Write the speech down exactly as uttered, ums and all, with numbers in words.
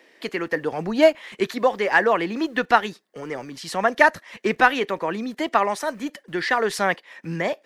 qui était l'hôtel de Rambouillet et qui bordait alors les limites de Paris. On est en mille six cent vingt-quatre et Paris est encore limité par l'enceinte dite de Charles cinq. Mais